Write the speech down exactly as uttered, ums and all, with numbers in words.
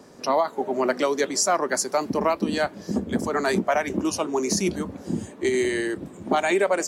trabajo como la Claudia Pizarro, que hace tanto rato ya le fueron a disparar incluso al municipio, eh, van a ir apareciendo